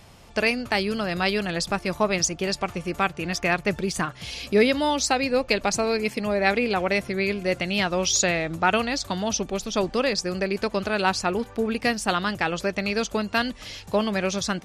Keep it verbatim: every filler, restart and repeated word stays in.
treinta y uno de mayo en el Espacio Joven. Si quieres participar tienes que darte prisa. Y hoy hemos sabido que el pasado diecinueve de abril la Guardia Civil detenía a dos eh, varones como supuestos autores de un delito contra la salud pública en Salamanca. Los detenidos cuentan con numerosos antecedentes